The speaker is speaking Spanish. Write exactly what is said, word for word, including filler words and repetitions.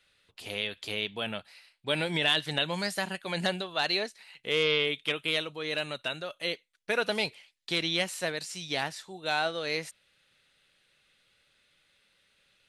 Ok, ok, bueno. Bueno, mira, al final vos me estás recomendando varios. Eh, creo que ya los voy a ir anotando. Eh, pero también quería saber si ya has jugado